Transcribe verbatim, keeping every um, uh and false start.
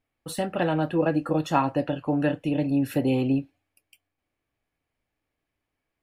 sempre la natura di crociate per convertire gli infedeli.